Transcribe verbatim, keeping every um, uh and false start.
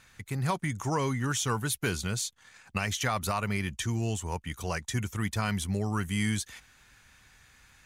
It can help you grow your service business. Nice Jobs automated tools will help you collect two to three times more reviews.